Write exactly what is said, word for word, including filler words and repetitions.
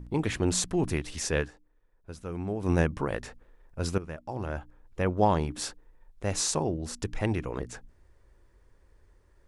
Englishmen sported, he said, as though more than their bread, as though their honour, their wives, their souls depended on it.